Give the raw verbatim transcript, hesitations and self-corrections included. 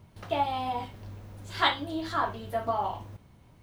แกฉันมีข่าวดีจะบอก